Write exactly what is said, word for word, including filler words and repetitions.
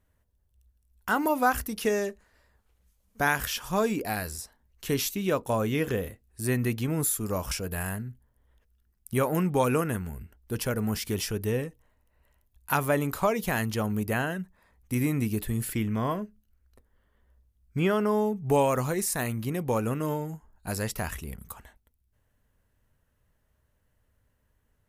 اما وقتی که بخش‌هایی از کشتی یا قایق زندگیمون سوراخ شدن یا اون بالونمون دچار مشکل شده، اولین کاری که انجام میدن، دیدین دیگه تو این فیلم‌ها، میان و بارهای سنگین بالون رو ازش تخلیه میکنن.